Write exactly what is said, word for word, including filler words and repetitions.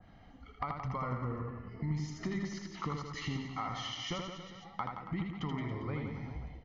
At Barber, mistakes cost him a shot at victory lane.